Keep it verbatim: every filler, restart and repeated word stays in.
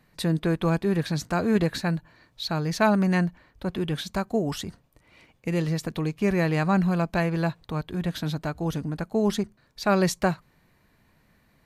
syntyi tuhatyhdeksänsataayhdeksän, Salli Salminen tuhatyhdeksänsataakuusi. Edellisestä tuli kirjailija vanhoilla päivillä tuhatyhdeksänsataakuusikymmentäkuusi, Sallista